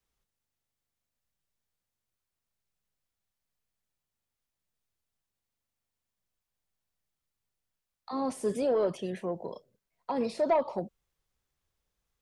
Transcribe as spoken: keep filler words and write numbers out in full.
哦，死寂我有听说过。哦，你说到恐